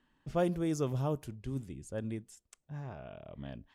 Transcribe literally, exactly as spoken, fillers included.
find ways of how to do this. And it's, ah, man.